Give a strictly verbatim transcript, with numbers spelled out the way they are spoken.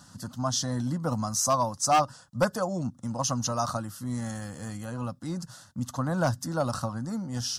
את מה שליברמן, שר האוצר, בתיאום עם ראש הממשלה החליפי יאיר לפיד, מתכונן להטיל על החרדים. יש